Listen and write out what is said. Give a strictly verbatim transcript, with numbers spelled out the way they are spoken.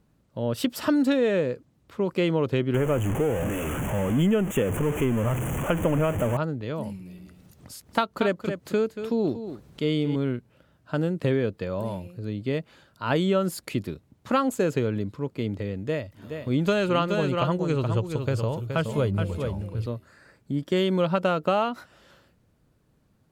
어, 십삼 세 프로게이머로 데뷔를 해가지고 네. 어, 이 년째 프로게이머로 하, 활동을 해왔다고 하는데요. 네. 스타크래프트 투 게임을 하는 대회였대요. 네. 그래서 이게 아이언 스퀴드 프랑스에서 열린 프로게임 대회인데 네. 뭐 인터넷으로 하는 거니까 한국에서도 거니까 접속해서 할 수가 있는 할 거죠. 수가 있는 그래서 이 게임을 하다가